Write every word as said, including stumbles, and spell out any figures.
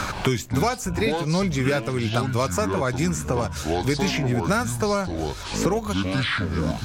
То есть двадцать третьего ноль девятого или там двадцатого одиннадцатого две тысячи девятнадцатого срок